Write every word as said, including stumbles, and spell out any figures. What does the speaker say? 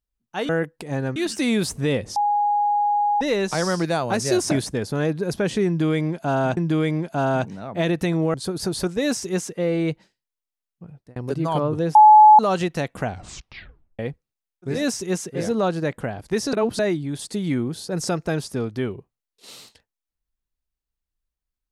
I work and I used to use this. This I remember that one. I still yeah. use this when I, especially in doing uh in doing uh no. editing work. So so so this is a damn what do you call this? Logitech Craft. Okay. This, this is is yeah. a Logitech Craft. This is what I used to use and sometimes still do.